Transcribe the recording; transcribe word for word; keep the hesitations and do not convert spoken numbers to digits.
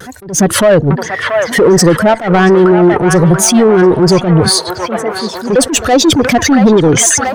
Und das hat Folgen für unsere Körperwahrnehmung, unsere Beziehungen, unsere Lust. Und das bespreche ich mit Katrin Hinrichs.